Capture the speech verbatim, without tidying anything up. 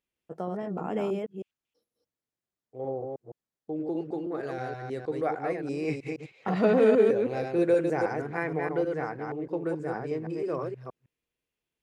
Tôi nói bỏ đi á thì Ồ, cũng cũng cũng, gọi là, nhiều công đoạn đấy nhỉ? Tưởng là cứ đơn giản, hai món đơn giản nhưng mà cũng không đơn giản như em nghĩ rồi.